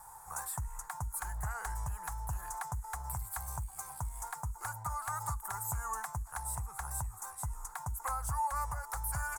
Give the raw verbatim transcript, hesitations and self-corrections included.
Mas fiquei. И тоже тут красивый. Красивый, красивый, красивый. Спрошу об этом Сири.